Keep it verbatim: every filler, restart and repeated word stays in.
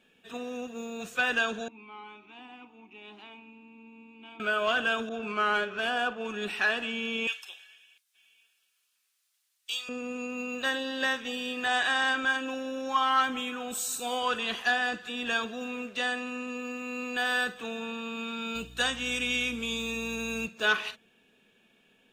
توبوا فلهم عذاب جهنم ولهم عذاب الحريق إن الذين آمنوا وعملوا الصالحات لهم جنات تجري من تحت